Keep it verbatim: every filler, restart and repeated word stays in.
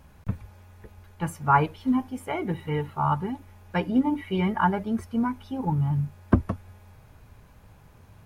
Das Weibchen hat dieselbe Fellfarbe, bei ihnen fehlen allerdings die Markierungen.